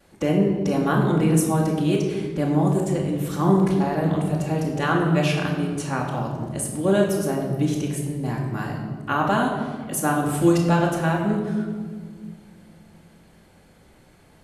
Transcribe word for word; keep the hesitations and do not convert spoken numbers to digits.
Denn der Mann, um den es heute geht, der mordete in Frauenkleidern und verteilte Damenwäsche an den Tatorten. Es wurde zu seinem wichtigsten Merkmal. Aber es waren furchtbare Taten